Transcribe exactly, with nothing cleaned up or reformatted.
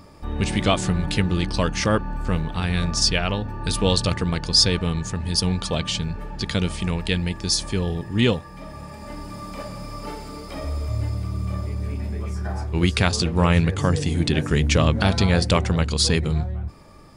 which we got from Kimberly Clark Sharp from I A N Seattle, as well as Doctor Michael Sabum from his own collection, to kind of, you know, again, make this feel real. We casted Ryan McCarthy, who did a great job acting as Doctor Michael Sabum.